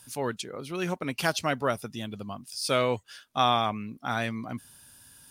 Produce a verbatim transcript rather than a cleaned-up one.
forward to. I was really hoping to catch my breath at the end of the month. So um, I'm I'm